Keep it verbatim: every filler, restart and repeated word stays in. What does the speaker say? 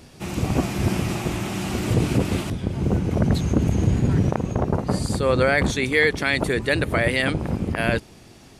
So they're actually here trying to identify him as